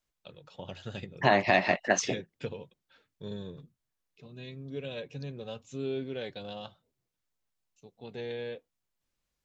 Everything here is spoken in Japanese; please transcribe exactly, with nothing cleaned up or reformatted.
あの変わらないので、はいはいはい、確かに。えっと、うん、去年ぐらい、去年の夏ぐらいかな、そこで、